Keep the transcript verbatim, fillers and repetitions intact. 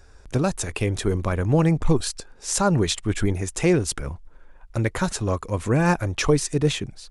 The letter came to him by the morning post, sandwiched between his tailor's bill and a catalogue of rare and choice editions.